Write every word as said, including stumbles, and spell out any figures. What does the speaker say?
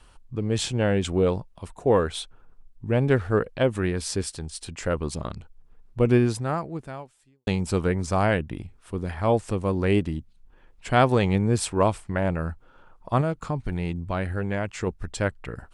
The missionaries will, of course, render her every assistance to Trebizond, but it is not without feelings of anxiety for the health of a lady traveling in this rough manner, unaccompanied by her natural protector.